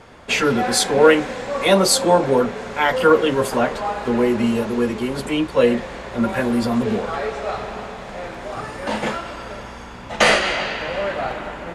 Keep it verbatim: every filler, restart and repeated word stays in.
Sure that the scoring and the scoreboard accurately reflect the way the uh, the way the game is being played and the penalties on the board.